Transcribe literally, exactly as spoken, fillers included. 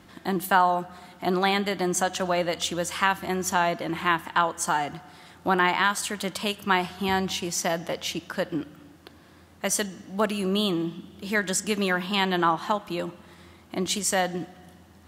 and fell and landed in such a way that she was half inside and half outside. When I asked her to take my hand, she said that she couldn't. I said, "What do you mean? Here, just give me your hand and I'll help you." And she said,